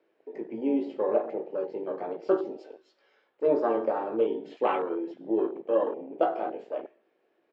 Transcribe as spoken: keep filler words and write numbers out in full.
It could be used for electroplating organic substances, things like uh, leaves, flowers, wood, bone, that kind of thing.